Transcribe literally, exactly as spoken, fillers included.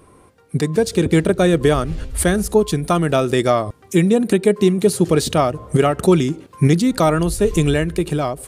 दिग्गज क्रिकेटर का यह बयान फैंस को चिंता में डाल देगा। इंडियन क्रिकेट टीम के सुपरस्टार विराट कोहली निजी कारणों से इंग्लैंड के खिलाफ